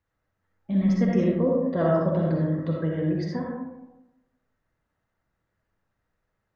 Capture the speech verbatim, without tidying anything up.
En este tiempo trabajó tanto de fotoperiodista